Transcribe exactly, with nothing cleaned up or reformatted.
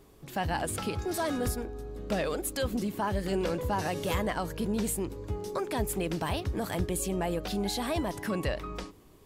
Fahrer Asketen sein müssen. Bei uns dürfen die Fahrerinnen und Fahrer gerne auch genießen. Und ganz nebenbei noch ein bisschen mallorquinische Heimatkunde.